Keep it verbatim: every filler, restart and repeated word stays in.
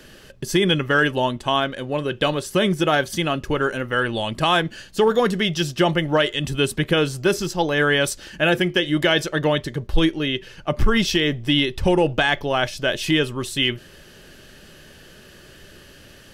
seen in a very long time, and one of the dumbest things that I have seen on Twitter in a very long time. So we're going to be just jumping right into this because this is hilarious, and I think that you guys are going to completely appreciate the total backlash that she has received.